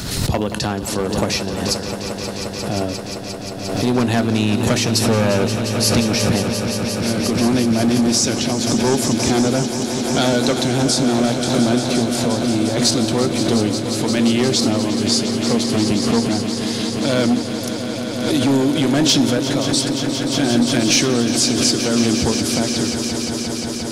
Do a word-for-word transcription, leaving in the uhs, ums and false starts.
public time for question and answer. Uh, anyone have any questions for our distinguished panel? Uh, good morning. My name is uh, Charles Couveau from Canada. Uh, Doctor Hansen, I'd like to commend you for the excellent work you're doing for many years now on this cross-breeding program. Um, you, you mentioned vet cost, and, and sure, it's, it's a very important factor.